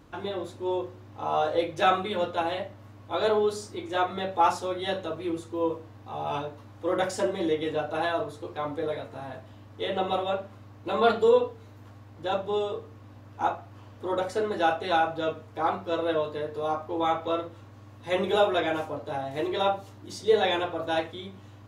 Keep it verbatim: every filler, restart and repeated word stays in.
में उसको एग्ज़ाम भी होता है, अगर वो उस एग्ज़ाम में पास हो गया तभी उसको प्रोडक्शन में लेके जाता है और उसको काम पे लगाता है। ये नंबर वन। नंबर दो, जब आप प्रोडक्शन में जाते हैं, आप जब काम कर रहे होते हैं तो आपको वहाँ पर हैंड ग्लव लगाना पड़ता है। हैंड ग्लव इसलिए लगाना पड़ता है कि